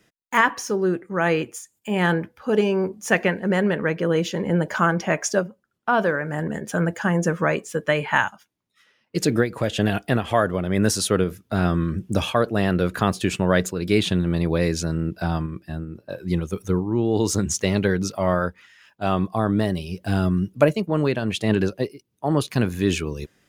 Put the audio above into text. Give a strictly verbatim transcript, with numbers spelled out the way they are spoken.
absolute rights and putting Second Amendment regulation in the context of other amendments and the kinds of rights that they have? It's a great question and a hard one. I mean, this is sort of um, the heartland of constitutional rights litigation in many ways, and um, and uh, you know the, the rules and standards are um, are many. Um, but I think one way to understand it is uh, almost kind of visually.